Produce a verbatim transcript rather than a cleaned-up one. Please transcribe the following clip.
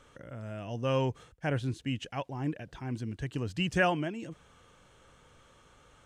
Uh, although Patterson's speech outlined at times in meticulous detail many of